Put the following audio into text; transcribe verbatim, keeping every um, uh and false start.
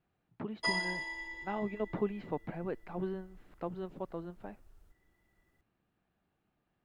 Police two hundred. Now you know police for private thousand, thousand, four thousand five.